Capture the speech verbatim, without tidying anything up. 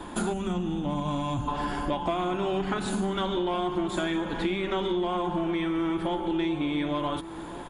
حسبنا الله وقالوا حسبنا الله سيؤتينا الله من فضله ورسوله